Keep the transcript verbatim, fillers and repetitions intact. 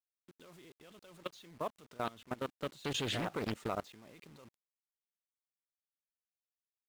over, je had het over dat Zimbabwe trouwens, maar dat, dat is dus een hyperinflatie. Maar ik heb dat